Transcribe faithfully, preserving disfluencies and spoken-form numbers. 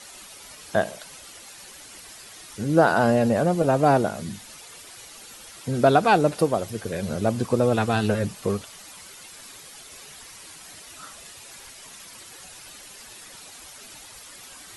لا يعني انا بلعبها على بلعبها على اللابتوب على فكره، يعني اللاب دي كلها بلعبها على اللاب برضه.